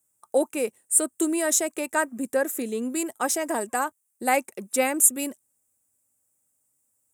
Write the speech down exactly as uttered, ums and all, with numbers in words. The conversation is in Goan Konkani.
ओके सो तुमी अशें केकांत भितर फिलींग बीन अशें घालता लायक जॅम्स बीन